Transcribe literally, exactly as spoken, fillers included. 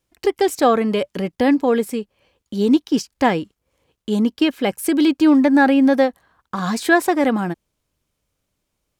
Electrical സ്റ്റോറിൻറെ return policy എനിക്ക് ഇഷ്ടായി. എനിക്ക് ഫ്ലെക്സിബിലിറ്റി ഉണ്ടെന്നറിയുന്നത് ആശ്വാസകരമാണ്.